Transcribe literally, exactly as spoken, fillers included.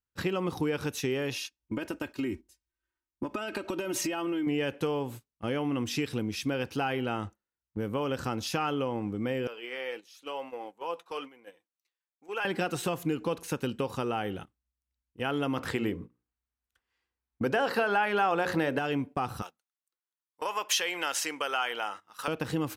הכי לא מחויכת שיש, בית התקליט. בפרק הקודם סיימנו עם יהיה טוב, היום נמשיך למשמרת לילה, ויבואו לכאן שלום ומאיר אריאל, שלומו ועוד כל מיני. ואולי לקראת הסוף נרקוד קצת אל תוך הלילה. יאללה מתחילים. בדרך כלל לילה הולך נהדר עם פחד. רוב הפשעים נעשים בלילה, החיות הכי מפחידות